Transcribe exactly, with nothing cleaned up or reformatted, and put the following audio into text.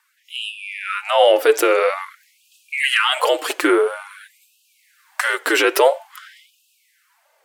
Et, non, en fait, il euh, y a un Grand Prix que, que, que j'attends.